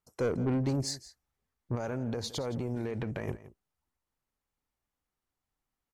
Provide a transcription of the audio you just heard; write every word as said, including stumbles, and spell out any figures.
the buildings weren't destroyed in later time.